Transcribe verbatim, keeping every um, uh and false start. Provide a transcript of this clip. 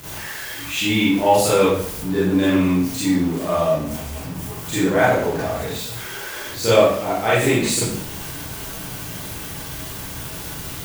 She also did the minimum to um, to the Radical Caucus. So I, I think some,